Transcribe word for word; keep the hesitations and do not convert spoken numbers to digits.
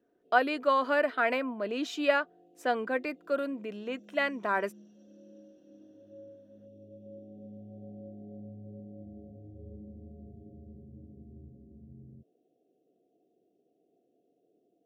अली गौहर हाणें मिलिशिया संघटीत करून दिल्लींतल्यान धाडस